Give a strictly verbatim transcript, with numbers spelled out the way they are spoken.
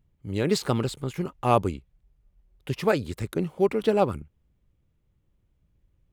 میٲنس کمرس منٛز چھنہٕ آبٕے! تُہۍ چھِوا یتھے کٔنۍ ہوٹل چلاوان؟